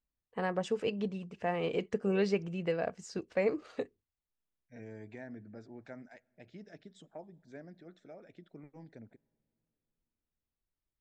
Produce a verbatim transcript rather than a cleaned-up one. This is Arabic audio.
انا بشوف ايه الجديد، فايه التكنولوجيا الجديدة بقى في السوق، فاهم؟ آه، جامد. بس وكان أ- اكيد اكيد صحابك زي ما انت قلت في الاول، اكيد كلهم كانوا